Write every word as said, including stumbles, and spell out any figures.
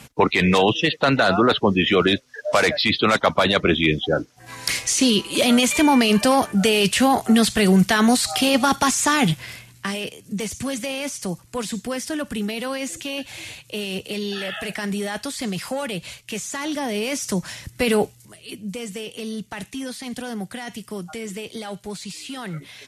porque no se están dando las condiciones para que exista una campaña presidencial. Sí, en este momento, de hecho, nos preguntamos qué va a pasar después de esto. Por supuesto, lo primero es que eh, el precandidato se mejore, que salga de esto, pero desde el Partido Centro Democrático, desde la oposición,